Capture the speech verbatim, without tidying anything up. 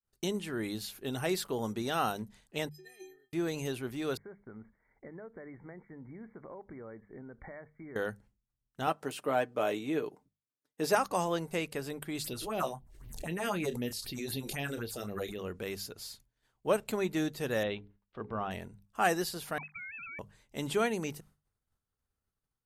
injuries in high school and beyond. And today you're reviewing his review of systems. And note that he's mentioned use of opioids in the past year, not prescribed by you. His alcohol intake has increased as well, and now he admits to using cannabis on a regular basis. What can we do today for Brian? Hi, this is Frank, and joining me today